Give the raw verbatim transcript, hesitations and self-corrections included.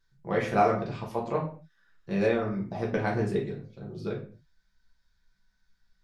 واعيش في العالم بتاعها فتره، لان دايما بحب الحاجات اللي زي كده، فاهم ازاي؟